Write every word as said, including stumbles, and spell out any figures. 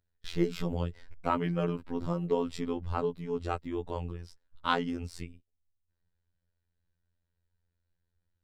সেই সময় তামিলনাড়ুর প্রধান দল ছিল ভারতীয় জাতীয় কংগ্রেস, আই এন সি।